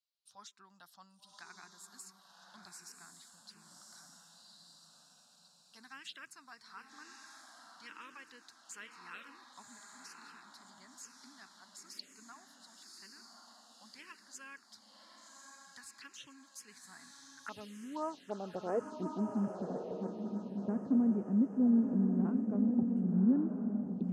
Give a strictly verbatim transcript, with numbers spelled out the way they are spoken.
Vorstellung davon, wie gaga das ist und dass es gar nicht funktionieren kann. Generalstaatsanwalt Hartmann, der arbeitet seit Jahren auch mit künstlicher Intelligenz in der Praxis, genau für solche Fälle. Und der hat gesagt, das kann schon nützlich sein. Aber nur, wenn man bereits ein Anfangsverdacht hat. Da kann man die Ermittlungen im Nachgang optimieren.